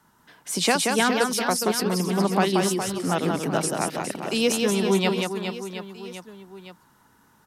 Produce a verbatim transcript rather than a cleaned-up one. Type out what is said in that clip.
Сейчас, Сейчас Яндекс, Яндекс, по сути, монополист на рынке доставки. И если у него не